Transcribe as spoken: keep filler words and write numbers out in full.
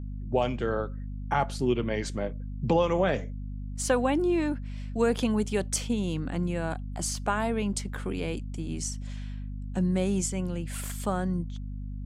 wonder, absolute amazement, blown away. So when you're working with your team and you're aspiring to create these amazingly fun,